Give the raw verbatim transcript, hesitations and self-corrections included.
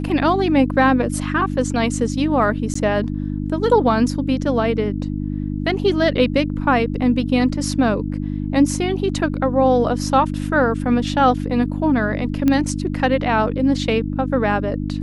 "I can only make rabbits half as nice as you are," he said. "The little ones will be delighted." Then he lit a big pipe and began to smoke, and soon he took a roll of soft fur from a shelf in a corner and commenced to cut it out in the shape of a rabbit.